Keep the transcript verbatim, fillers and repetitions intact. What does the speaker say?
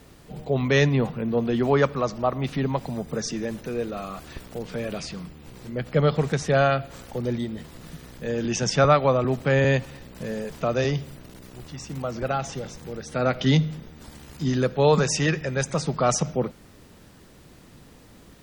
convenio en donde yo voy a plasmar mi firma como presidente de la Confederación. Qué mejor que sea con el I N E. Eh, licenciada Guadalupe eh, Tadei, muchísimas gracias por estar aquí, y le puedo decir, en esta su casa, porque